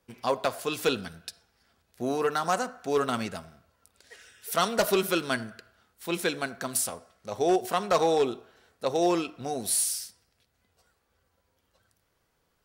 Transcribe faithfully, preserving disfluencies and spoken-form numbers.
out of fulfillment. Purnamada Purnamidam. From the fulfillment, fulfillment comes out. The whole, from the whole, the whole moves.